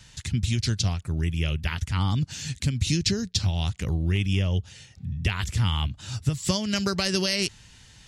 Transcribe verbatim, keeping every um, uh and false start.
computer talk radio dot com. computer talk radio dot com. The phone number, by the way,